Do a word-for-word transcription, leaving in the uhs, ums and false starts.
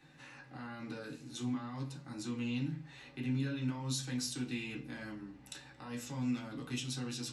and uh, zoom out and zoom in. It immediately knows, thanks to the um, iPhone uh, location services